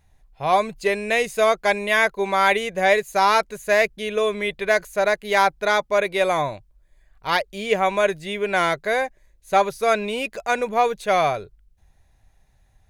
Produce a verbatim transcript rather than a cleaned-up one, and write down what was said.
हम चेन्नईसँ कन्याकुमारी धरि सात सए किलोमीटरक सड़क यात्रा पर गेलहुँ आ ई हमर जीवनक सबसँ नीक अनुभव छल।